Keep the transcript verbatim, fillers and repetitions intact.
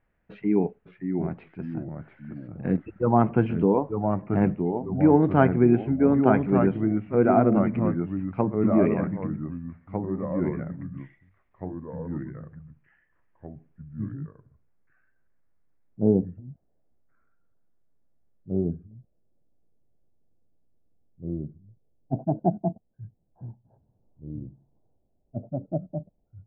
şeyi o. Şeyi o açıkçası. O açıkçası. Evet, dezavantajı evet, da o. Dezavantajı yani da o. Bir onu takip ediyorsun, bir onu takip ediyorsun. Öyle arada bir gidiyorsun. Kalıp gidiyor yani. Kalıp gidiyor yani. Kalıp gidiyor yani. Kalıp gidiyor yani. Evet. Evet. Evet. Evet.